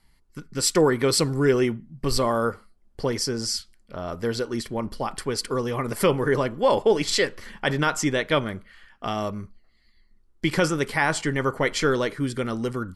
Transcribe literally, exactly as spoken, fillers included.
th- the story goes some really bizarre places. Uh, there's at least one plot twist early on in the film where you're like, whoa, holy shit, I did not see that coming. Um, because of the cast, you're never quite sure like who's going to live or